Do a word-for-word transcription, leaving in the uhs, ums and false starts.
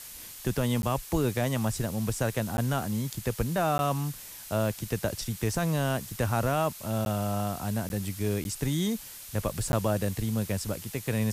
Tuan-tuan yang bapa kan, yang masih nak membesarkan anak ni, kita pendam, uh, kita tak cerita sangat. Kita harap uh, anak dan juga isteri dapat bersabar dan terimakan, sebab kita kena